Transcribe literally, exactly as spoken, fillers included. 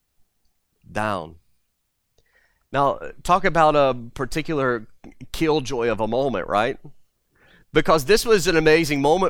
Down. Now, talk about a particular killjoy of a moment, right? Because this was an amazing moment